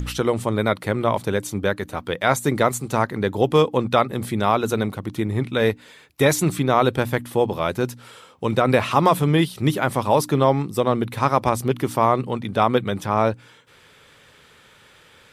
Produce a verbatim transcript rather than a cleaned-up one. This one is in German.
Stellung von Lennart Kämna auf der letzten Bergetappe. Erst den ganzen Tag in der Gruppe und dann im Finale seinem Kapitän Hindley dessen Finale perfekt vorbereitet. Und dann der Hammer für mich, nicht einfach rausgenommen, sondern mit Carapaz mitgefahren und ihn damit mental